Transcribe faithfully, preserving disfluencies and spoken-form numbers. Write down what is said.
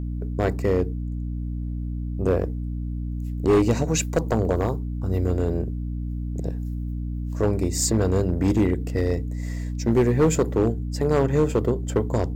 막 이렇게 네 얘기하고 싶었던 거나 아니면은 네 그런 게 있으면은 미리 이렇게 준비를 해오셔도 생각을 해오셔도 좋을 것 같아요.